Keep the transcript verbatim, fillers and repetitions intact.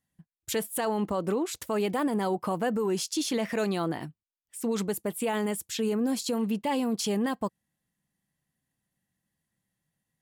Przez całą podróż twoje dane naukowe były ściśle chronione. Służby specjalne z przyjemnością witają cię na pokładzie.